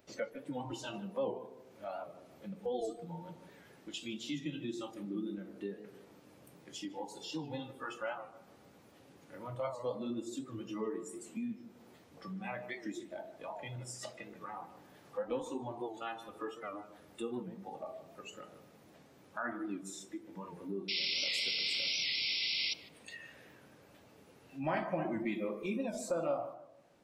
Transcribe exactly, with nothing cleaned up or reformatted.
She's got fifty-one percent of the vote uh, in the polls at the moment, which means she's going to do something Lula never did. If she votes it, she'll win in the first round. Everyone talks about Lula's supermajorities, these huge, dramatic victories he had. They all came in the second round. Cardoso won both times in the first round. Dillon may pull it off in the first round. Arguably, it's people voting for Lula, but that's different stuff. My point would be, though, even if set up